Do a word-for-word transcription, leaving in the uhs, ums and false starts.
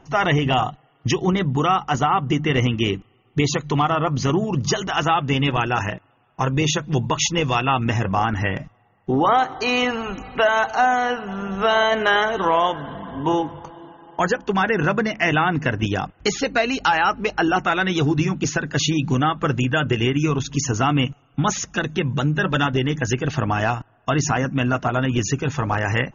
रहेगा जो उन्हें बुरा अजाब देते रहेंगे। बेशक तुम्हारा रब जरूर जल्द अजाब देने वाला है और बेशक वो बख्शने वाला मेहरबान है। वइज़ तअज़्ज़न रब्बुक, और जब तुम्हारे रब ने ऐलान कर दिया। इससे पहली आयात में अल्लाह ताला ने यहूदियों की सरकशी, गुनाह पर दीदा दिलेरी और उसकी सजा में मस करके बंदर बना देने का जिक्र फरमाया, और इस आयत में अल्लाह ताला ने यह जिक्र फरमाया है